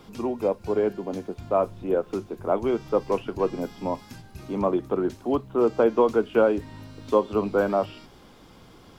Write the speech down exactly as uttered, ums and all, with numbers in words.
druga po redu manifestacija Srce Kragujevca. Prošle godine smo imali prvi put taj događaj, s obzirom da je naš